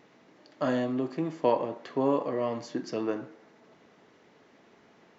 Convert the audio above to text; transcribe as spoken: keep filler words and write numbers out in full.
I Am looking For A Tour around Switzerland